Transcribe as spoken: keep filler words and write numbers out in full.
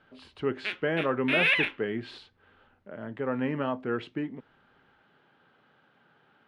to expand our domestic base and get our name out there, speak